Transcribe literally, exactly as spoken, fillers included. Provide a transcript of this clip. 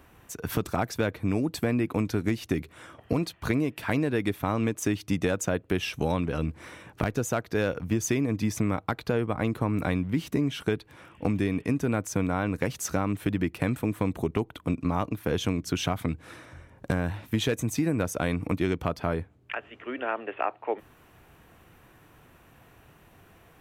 Vertragswerk notwendig und richtig und bringe keine der Gefahren mit sich, die derzeit beschworen werden. Weiter sagt er, wir sehen in diesem ACTA-Übereinkommen einen wichtigen Schritt, um den internationalen Rechtsrahmen für die Bekämpfung von Produkt- und Markenfälschungen zu schaffen. Äh, wie schätzen Sie denn das ein und Ihre Partei? Also die Grünen haben das Abkommen